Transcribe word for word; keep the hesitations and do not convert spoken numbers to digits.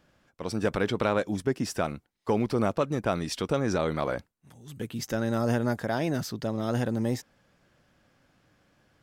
Prosím ťa, prečo práve Uzbekistan? Komu to napadne tam ísť? Čo tam je zaujímavé? Uzbekistan je nádherná krajina, sú tam nádherné miesta.